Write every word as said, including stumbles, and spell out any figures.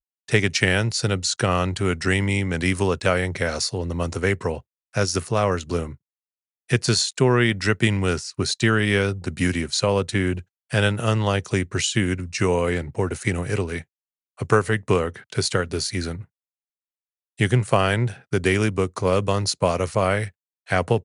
take a chance and abscond to a dreamy medieval Italian castle in the month of April as the flowers bloom. It's a story dripping with wisteria, the beauty of solitude, and an unlikely pursuit of joy in Portofino, Italy. A perfect book to start this season. You can find the Daily Book Club on Spotify, Apple